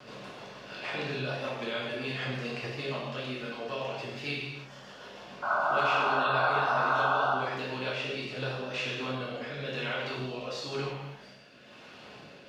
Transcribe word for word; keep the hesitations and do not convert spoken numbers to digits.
الحمد لله رب العالمين حمدا كثيرا طيبا مباركا فيه، وأشهد أن لا إله إلا الله وحده لا شريك له، وأشهد أن محمدا عبده ورسوله